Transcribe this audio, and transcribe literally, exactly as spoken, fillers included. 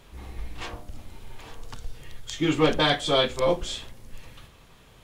Excuse my backside, folks.